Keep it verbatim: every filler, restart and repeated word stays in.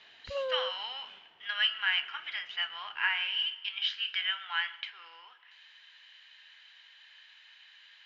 So, knowing my confidence level, I initially didn't want to